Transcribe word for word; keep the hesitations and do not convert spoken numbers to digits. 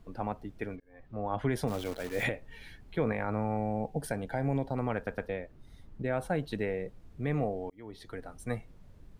溜まっていってるんでね、もう溢れそうな状態で、今日ね、あのー、奥さんに買い物頼まれてて、で、朝一でメモを用意してくれたんですね。